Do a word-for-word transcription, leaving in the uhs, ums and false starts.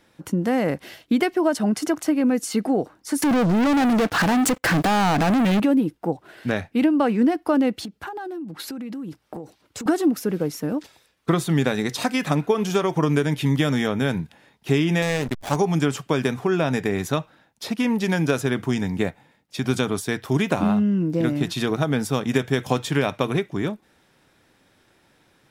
같은데 이 대표가 정치적 책임을 지고 스스로 물러나는 게 바람직하다라는 의견이 있고 네. 이른바 윤핵관을 비판하는 목소리도 있고 두 가지 목소리가 있어요. 그렇습니다. 이게 차기 당권 주자로 거론되는 김기현 의원은 개인의 과거 문제로 촉발된 혼란에 대해서 책임지는 자세를 보이는 게 지도자로서의 도리다. 음, 네. 이렇게 지적을 하면서 이 대표의 거취를 압박을 했고요.